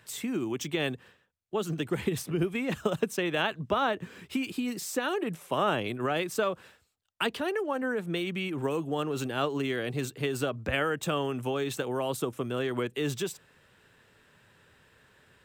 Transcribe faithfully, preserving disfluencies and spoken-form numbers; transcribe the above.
two, which again wasn't the greatest movie, let's say that, but he he sounded fine, right? So I kind of wonder if maybe Rogue One was an outlier and his his uh, baritone voice that we're all so familiar with is just